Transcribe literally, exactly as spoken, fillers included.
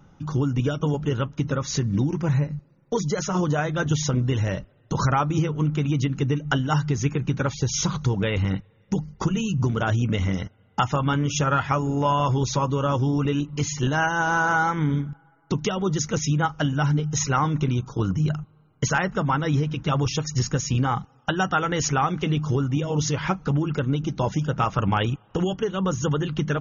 खोल दिया तो वो अपने रब की तरफ से नूर पर है, उस जैसा हो जाएगा जो संगदिल है। तो खराबी है उनके लिए जिनके दिल अल्लाह के जिक्र की तरफ से सख्त हो गए हैं, वो खुली गुमराही में हैं। अफमन शरहल्लाहु सदरहु लिल इस्लाम, तो क्या वो जिसका सीना अल्लाह ने इस्लाम के लिए खोल दिया। इस आयत का माना यह है कि क्या वो शख्स जिसका सीना अल्लाह ताला ने इस्लाम के लिए खोल दिया और उसे हक कबूल करने की तौफीक अता फरमाई, तो वो अपने रब अज़्ज़ व जल की तरफ